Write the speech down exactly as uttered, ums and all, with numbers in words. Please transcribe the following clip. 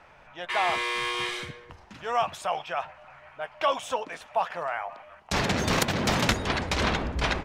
You're done. You're up, soldier. Now go sort this fucker out.